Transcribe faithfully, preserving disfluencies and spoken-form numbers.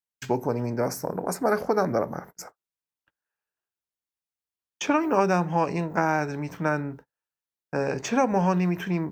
بکنیم این داستان رو. مثلا برای خودم دارم حرف میزنم. چرا این آدم ها اینقدر میتونن، چرا ماها نمیتونیم